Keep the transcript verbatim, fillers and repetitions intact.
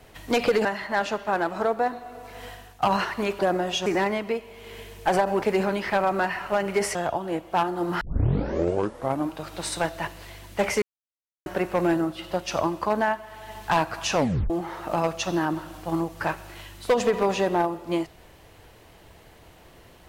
Niekedy nášho Pána v hrobe a niekedy že na nebi a zabudli, kedy ho nechávame len kde si, on je pánom, pánom tohto sveta. Tak si pripomenúť to, čo on koná a k čomu, čo nám ponúka. Služby Božie majú dnes